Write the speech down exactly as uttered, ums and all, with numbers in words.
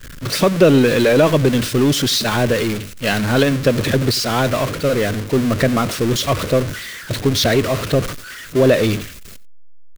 بتفضل العلاقة بين الفلوس والسعادة ايه؟ يعني هل انت بتحب السعادة اكتر، يعني كل ما كان معاك فلوس اكتر هتكون سعيد اكتر، ولا ايه؟